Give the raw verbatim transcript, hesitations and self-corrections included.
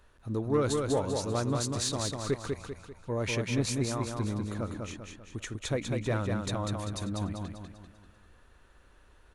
And the worst was that I must decide quickly, or I should miss the afternoon coach, which would take me down in time for tonight.